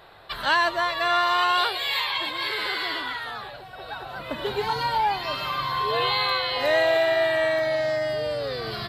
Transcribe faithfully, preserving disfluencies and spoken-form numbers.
Asa ka? Gimana?